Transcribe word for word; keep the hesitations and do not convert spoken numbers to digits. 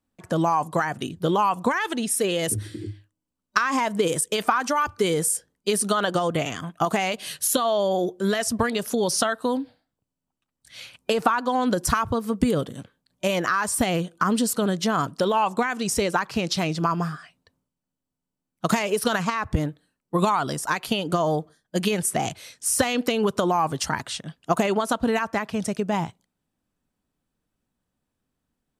the law of gravity. The law of gravity says, I have this. If I drop this, it's going to go down. Okay. So let's bring it full circle. If I go on the top of a building and I say, I'm just going to jump, the law of gravity says I can't change my mind. Okay. It's going to happen regardless. I can't go against that. Same thing with the law of attraction. Okay. Once I put it out there, I can't take it back.